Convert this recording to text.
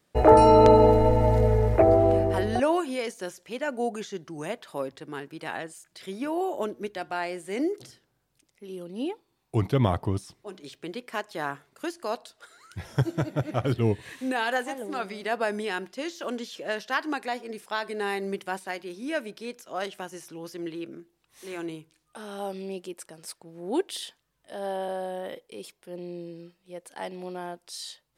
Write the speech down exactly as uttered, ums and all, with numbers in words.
Hallo, hier ist das pädagogische Duett heute mal wieder als Trio und mit dabei sind Leonie und der Markus. Und ich bin die Katja. Grüß Gott. Hallo. Na, da sitzen Hallo. wir wieder bei mir am Tisch und ich äh, starte mal gleich in die Frage hinein, mit was seid ihr hier, wie geht's euch, was ist los im Leben? Leonie? Äh, mir geht's ganz gut. Äh, ich bin jetzt einen Monat